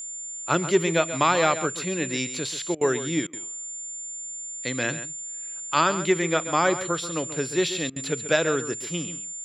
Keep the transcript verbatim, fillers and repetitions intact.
I'm giving up my opportunity to score you. Amen. I'm giving up my personal position to better the team.